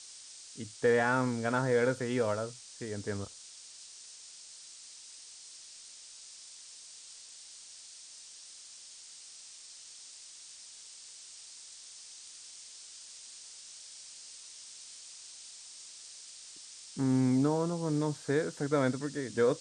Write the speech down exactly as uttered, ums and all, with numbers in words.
Y te dan ganas de ver de seguido, ¿verdad? Sí, entiendo. Mm, no, no, no sé exactamente porque yo